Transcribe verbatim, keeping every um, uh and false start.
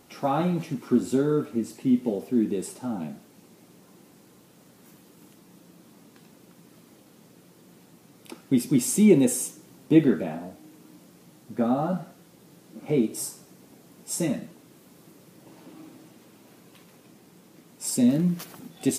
trying to preserve his people through this time. We, we see in this bigger battle, God hates sin. Sin